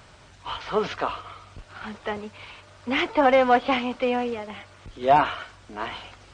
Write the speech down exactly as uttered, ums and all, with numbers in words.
あ、そうですか。本当になんてお礼申し上げてよいやら。いや、ない。